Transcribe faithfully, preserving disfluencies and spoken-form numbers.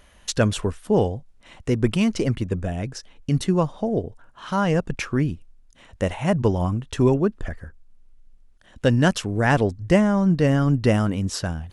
stumps were full, they began to empty the bags into a hole high up a tree that had belonged to a woodpecker. The nuts rattled down, down, down inside.